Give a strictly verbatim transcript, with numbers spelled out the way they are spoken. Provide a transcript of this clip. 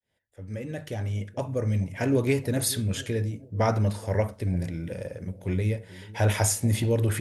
فبما انك يعني اكبر مني، هل واجهت نفس المشكله دي بعد ما اتخرجت من ال- من الكليه؟ هل حسيت ان في برضه